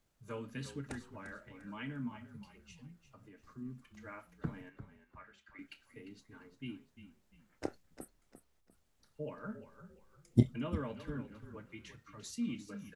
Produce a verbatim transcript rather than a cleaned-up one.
though this would require a minor modification of the approved draft plan Otters Creek Phase nine B. Or, another alternative would be to proceed with